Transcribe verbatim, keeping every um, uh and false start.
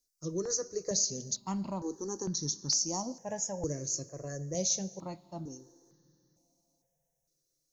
Algunes aplicacions han rebut una atenció especial per assegurar-se que rendeixen correctament.